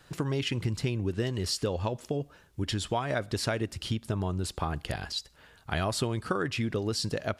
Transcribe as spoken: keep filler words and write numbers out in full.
Information contained within is still helpful, which is why I've decided to keep them on this podcast. I also encourage you to listen to episodes